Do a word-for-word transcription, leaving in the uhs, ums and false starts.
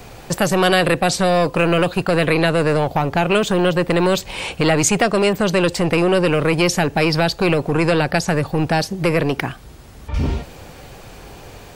Esta semana el repaso cronológico del reinado de don Juan Carlos. Hoy nos detenemos en la visita a comienzos del ochenta y uno de los Reyes al País Vasco y lo ocurrido en la Casa de Juntas de Guernica.